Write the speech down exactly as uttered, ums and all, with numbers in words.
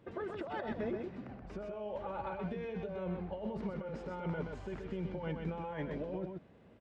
First try, I think. So uh, I did um, almost my best time at sixteen point nine. What was